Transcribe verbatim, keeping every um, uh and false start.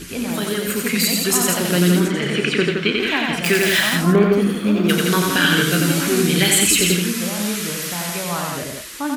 Troisième focus de cet accompagnement, c'est la sexualité, parce que on en parle pas beaucoup, mais la sexualité